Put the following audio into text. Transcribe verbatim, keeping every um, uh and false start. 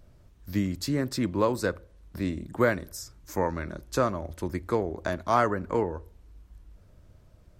The T N T blows up the granites, forming a tunnel to the coal and iron ore.